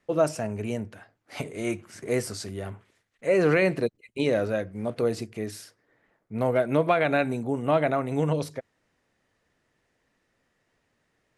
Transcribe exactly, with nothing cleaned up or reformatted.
Boda sangrienta. Ex- Eso se llama. Es re entretenida, o sea, no te voy a decir que es. No, ga- no va a ganar ningún, no ha ganado ningún Oscar.